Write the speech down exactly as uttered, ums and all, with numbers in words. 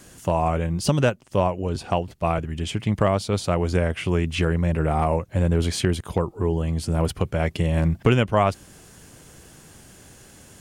thought, and some of that thought was helped by the redistricting process. I was actually gerrymandered out, and then there was a series of court rulings, and I was put back in. But in that process,